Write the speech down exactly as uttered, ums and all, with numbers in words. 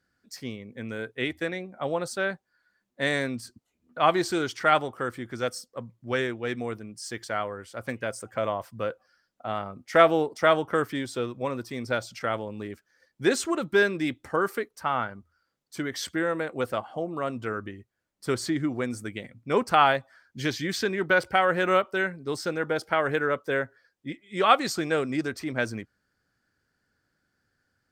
in the eighth inning, I want to say. And obviously there's travel curfew because that's a way, way more than six hours. I think that's the cutoff, but um, travel, travel curfew. So one of the teams has to travel and leave. This would have been the perfect time to experiment with a home run derby to see who wins the game. No tie. Just you send your best power hitter up there. They'll send their best power hitter up there. You, you obviously know neither team has any